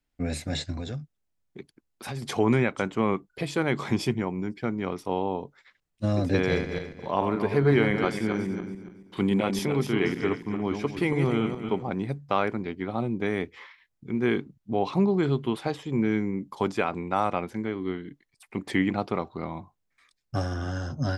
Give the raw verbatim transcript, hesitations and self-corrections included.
말씀하시는 거죠? 사실 저는 약간 좀 패션에 관심이 없는 편이어서 아, 이제 네네. 아무래도 해외여행 가시는 분이나 친구들 얘기 들어보면 뭐 쇼핑을 또 많이 했다 이런 얘기를 하는데 근데 뭐 한국에서도 살 수 있는 거지 않나라는 생각을 좀 들긴 하더라고요. 아, 아,